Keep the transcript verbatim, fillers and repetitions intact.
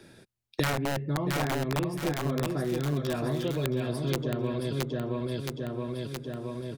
در ویتنام برنامه است که کارآفرینان جوان را با نیازهای جوامع